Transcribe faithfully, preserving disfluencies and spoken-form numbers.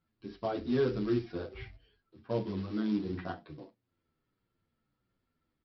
Despite years of research, the problem remained intractable.